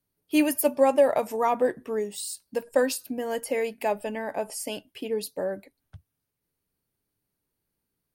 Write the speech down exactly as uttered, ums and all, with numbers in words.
He was the brother of Robert Bruce, the first military governor of Saint Petersburg.